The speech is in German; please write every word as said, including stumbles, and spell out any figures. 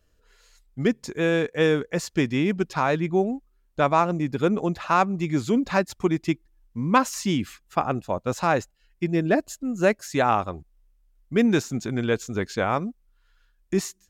mit äh, äh, S P D-Beteiligung, da waren die drin und haben die Gesundheitspolitik massiv verantwortet. Das heißt, in den letzten sechs Jahren, mindestens in den letzten sechs Jahren, ist